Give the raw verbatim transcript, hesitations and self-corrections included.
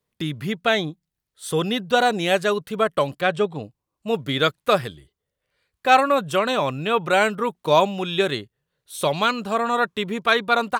TV. ପାଇଁ Sony ଦ୍ୱାରା ନିଆଯାଉଥିବା ଟଙ୍କା ଯୋଗୁଁ ମୁଁ ବିରକ୍ତ ହେଲି, କାରଣ ଜଣେ ଅନ୍ୟ ବ୍ରାଣ୍ଡରୁ କମ୍ ମୂଲ୍ୟରେ ସମାନ ଧରଣର ଟି.ଭି. ପାଇପାରନ୍ତା।